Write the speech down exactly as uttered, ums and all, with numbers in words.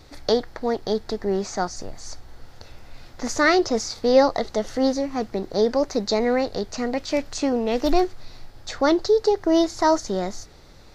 of eight point eight degrees Celsius. The scientists feel if the freezer had been able to generate a temperature to negative twenty degrees Celsius,